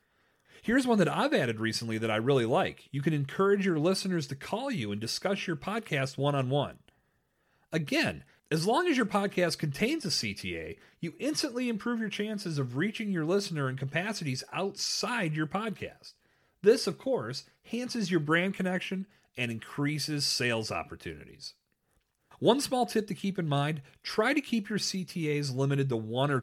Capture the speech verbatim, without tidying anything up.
Here's one that I've added recently that I really like. You can encourage your listeners to call you and discuss your podcast one-on-one. Again, as long as your podcast contains a C T A, you instantly improve your chances of reaching your listener in capacities outside your podcast. This, of course, enhances your brand connection and increases sales opportunities. One small tip to keep in mind, try to keep your C T As limited to one or